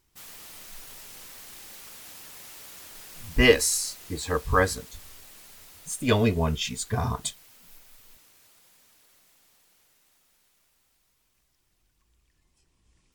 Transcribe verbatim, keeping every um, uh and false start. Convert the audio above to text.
This is her present. It's the only one she's got.